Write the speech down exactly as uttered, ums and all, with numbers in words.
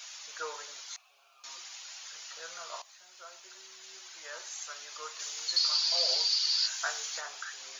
going to internal options, I believe, yes, and you go to music on hold, and you can create